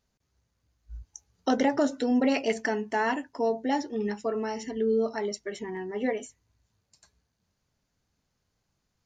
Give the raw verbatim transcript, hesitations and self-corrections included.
Otra costumbre es cantar coplas, una forma de saludo a las personas mayores.